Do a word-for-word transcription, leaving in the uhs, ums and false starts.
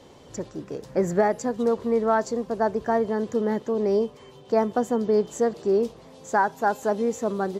की गई। इस बैठक में उप निर्वाचन पदाधिकारी रंतु महतो ने कैंपस अम्बेडकर के साथ साथ सभी संबंधित